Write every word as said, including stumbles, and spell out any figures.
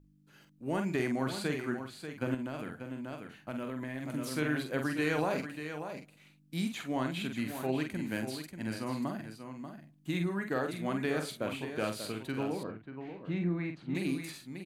One day more sacred than another. Another man considers every day alike. Each one should be fully convinced in his own mind. He who regards one day as special does so to the Lord. He who eats meat